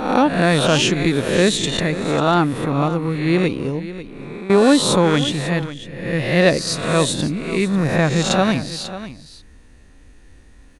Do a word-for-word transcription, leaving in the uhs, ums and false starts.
As I should be the first to take the alarm if your mother were really ill. We always saw when she had her headaches, Elston, even without her telling us.